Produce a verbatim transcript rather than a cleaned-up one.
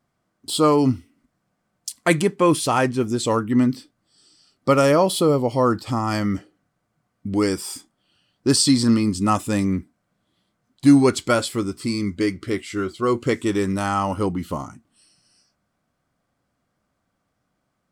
So I get both sides of this argument, but I also have a hard time with this season means nothing. Do what's best for the team, big picture. Throw Pickett in now. He'll be fine.